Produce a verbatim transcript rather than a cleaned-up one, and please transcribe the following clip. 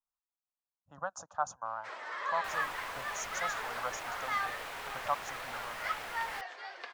He rents a catamaran, climbs in and successfully rescues David, and becomes a hero.